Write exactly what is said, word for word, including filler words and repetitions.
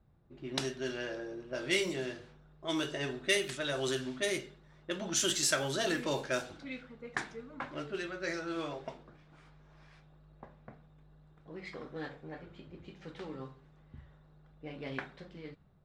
Qui venait de la, la vigne, on mettait un bouquet, puis il fallait arroser le bouquet. Il y a beaucoup de choses qui s'arrosaient à l'époque. Hein. Tous les prétextes étaient bons. Ouais, tous les prétextes étaient bons. Oui, parce qu'on a, on a des, petites, des petites photos là. Il y a, il y a toutes les...